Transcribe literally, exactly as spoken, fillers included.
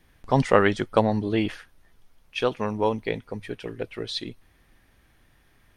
Contrary to common belief, children won't gain computer literacy.